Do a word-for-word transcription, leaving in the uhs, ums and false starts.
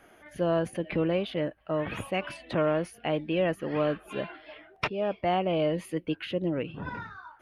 The circulation of Sextus's ideas was Pierre Bailly's dictionary.